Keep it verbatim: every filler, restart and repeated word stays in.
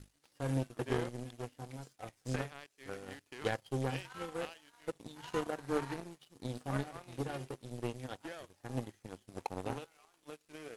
sosyal medyada gördüğümüz yaşamlar aslında e, gerçeği yansımıyor ve hep iyi şeyler gördüğümüz için insanlar biraz da imreniyor açıkçası. Sen ne düşünüyorsun bu konuda?